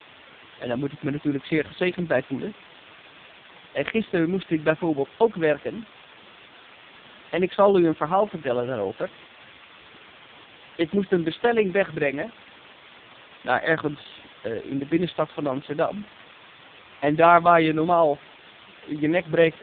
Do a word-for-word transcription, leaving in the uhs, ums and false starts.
En daar moet ik me natuurlijk zeer gezegend bij voelen. En gisteren moest ik bijvoorbeeld ook werken. En ik zal u een verhaal vertellen daarover. Ik moest een bestelling wegbrengen. Naar ergens uh, in de binnenstad van Amsterdam. En daar waar je normaal je nek breekt